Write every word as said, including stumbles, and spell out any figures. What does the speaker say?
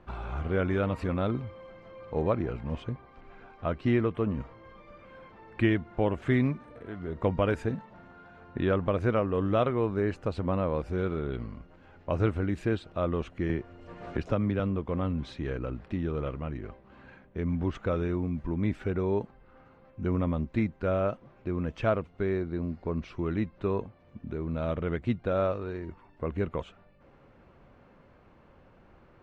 realidad nacional, o varias, no sé. Aquí el otoño, que por fin eh, comparece, y al parecer a lo largo de esta semana va a hacer, eh, va a hacer felices a los que están mirando con ansia el altillo del armario, en busca de un plumífero, de una mantita, de un echarpe, de un consuelito, de una rebequita, de cualquier cosa.